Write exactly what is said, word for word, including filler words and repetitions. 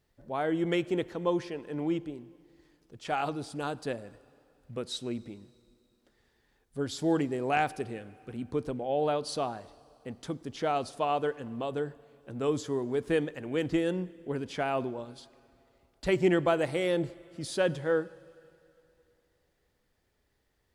Why are you making a commotion and weeping? The child is not dead, but sleeping. Verse forty, they laughed at him, but he put them all outside and took the child's father and mother and those who were with him and went in where the child was. Taking her by the hand, he said to her,